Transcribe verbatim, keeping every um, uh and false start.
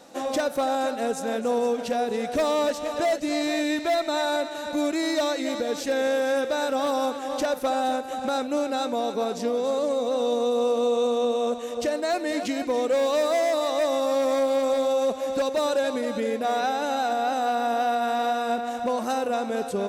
کفن از نوکری کاش بدی به من، بوریایی بشه برام کفن. ممنونم آقا جون که نمیگی برو، دوباره میبینم محرم تو.